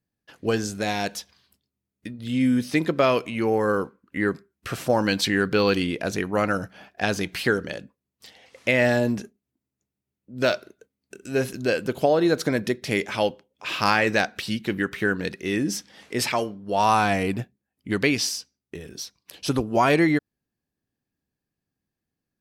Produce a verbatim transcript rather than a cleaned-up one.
was that you think about your your performance or your ability as a runner as a pyramid, and the the the, the quality that's going to dictate how high that peak of your pyramid is is how wide your base is. So the wider your